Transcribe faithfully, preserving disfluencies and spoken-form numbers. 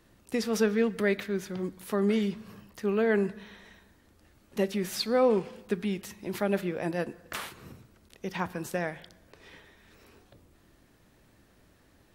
This was a real breakthrough for me to learn that you throw the beat in front of you and then pff, it happens there.